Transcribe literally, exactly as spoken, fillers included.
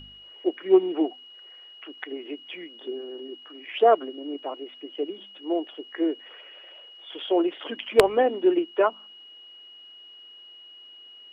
au plus haut niveau. Toutes les études les plus fiables menées par des spécialistes montrent que ce sont les structures mêmes de l'État